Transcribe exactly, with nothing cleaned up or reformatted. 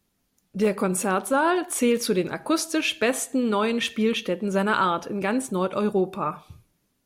Der Konzertsaal zählt zu den akustisch besten neuen Spielstätten seiner Art in ganz Nordeuropa.